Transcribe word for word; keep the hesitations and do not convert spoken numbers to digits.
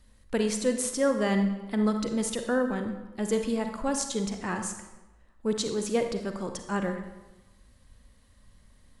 But he stood still then and looked at Mister Irwin as if he had a question to ask, which it was yet difficult to utter.